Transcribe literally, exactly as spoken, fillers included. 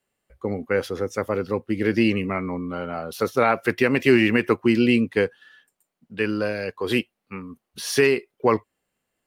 comunque adesso senza fare troppi cretini, ma non no, effettivamente io vi metto qui il link del così, mh, se qualcuno